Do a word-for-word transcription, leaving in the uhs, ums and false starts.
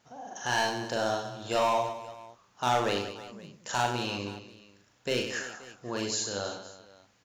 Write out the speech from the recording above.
and uh, your hurry coming back with uh,